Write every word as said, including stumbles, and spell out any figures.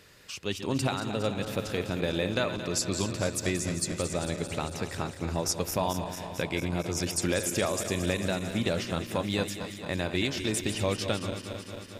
spricht unter anderem mit Vertretern der Länder und des Gesundheitswesens über seine geplante Krankenhausreform. Dagegen hatte sich zuletzt ja aus den Ländern Widerstand formiert. N R W, Schleswig-Holstein und